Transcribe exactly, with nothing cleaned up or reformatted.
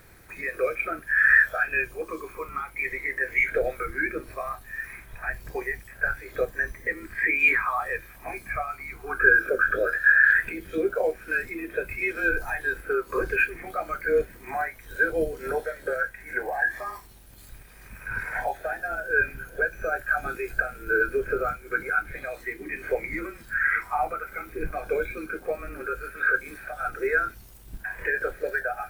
hier in Deutschland eine Gruppe gefunden hat, die sich intensiv darum bemüht, und zwar ein Projekt, das sich dort nennt M C H F, Mike Charlie Hotel Foxtrot. Geht zurück auf eine Initiative eines äh, britischen Funkamateurs, Mike Zero November Kilo Alpha. Auf seiner äh, Website kann man sich dann äh, sozusagen über die Anfänge auch sehr gut informieren. Aber das Ganze ist nach Deutschland gekommen und das ist ein Verdienst von Andreas, Delta Florida acht.